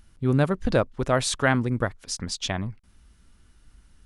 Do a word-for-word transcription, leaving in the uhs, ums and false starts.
You will never put up with our scrambling breakfast, Miss Channing.